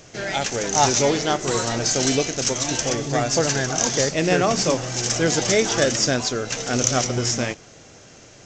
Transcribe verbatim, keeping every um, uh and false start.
Operator. Ah. There's always an operator on it, so we look at the books before you process. Put them in. Okay. And then also, there's a page head sensor on the top of this thing.